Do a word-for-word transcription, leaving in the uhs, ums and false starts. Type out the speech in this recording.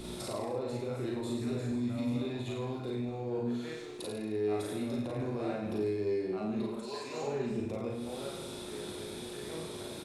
hasta ahora sí que tenemos seis días muy difíciles. Yo tengo, eh, estoy intentando mediante un doctor intentar